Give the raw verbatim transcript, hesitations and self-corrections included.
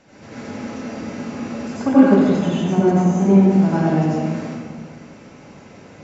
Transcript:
Сколько триста шестнадцать семей в квадрате?